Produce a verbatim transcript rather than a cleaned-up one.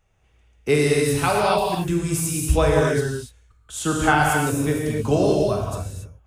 is how often do we see players surpassing the fifty goal line?